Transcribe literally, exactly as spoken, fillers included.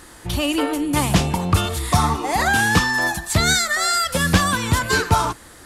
Can't even name.